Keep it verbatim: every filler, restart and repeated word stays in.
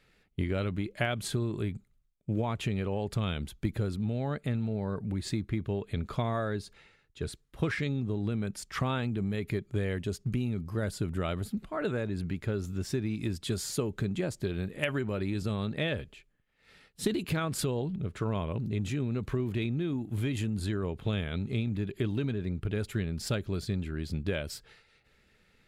You got to be absolutely watching at all times, because more and more we see people in cars just pushing the limits, trying to make it there, just being aggressive drivers. And part of that is because the city is just so congested and everybody is on edge. City Council of Toronto in June approved a new Vision Zero plan aimed at eliminating pedestrian and cyclist injuries and deaths.